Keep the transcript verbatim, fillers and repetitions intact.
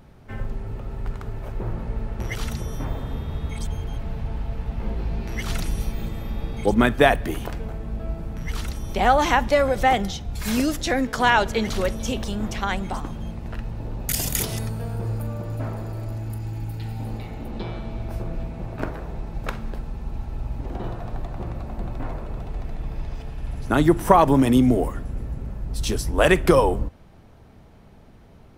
What might that be? They'll have their revenge. You've turned Clouds into a ticking time bomb. It's not your problem anymore. It's just let it go.